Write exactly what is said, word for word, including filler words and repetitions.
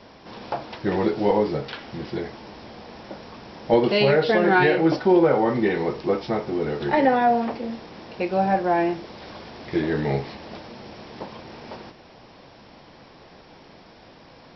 Here, what, what was that? Let me see. Oh, the okay, flashlight? Right. Yeah, it was cool that one game. Let's, let's not do it every game. I know, I want to. Okay, go ahead, Ryan. Okay, your move.